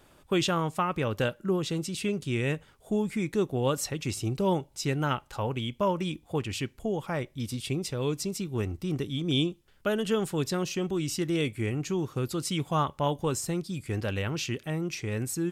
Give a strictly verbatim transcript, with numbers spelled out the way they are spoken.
会上发表的洛杉矶宣言呼吁各国采取行动，接纳逃离暴力或者是迫害以及寻求经济稳定的移民。拜登政府将宣布一系列援助合作计划，包括三亿元的粮食安全资